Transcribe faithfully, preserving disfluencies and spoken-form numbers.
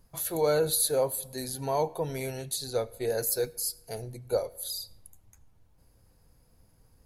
Northwest of the small communities of Essex and Goffs.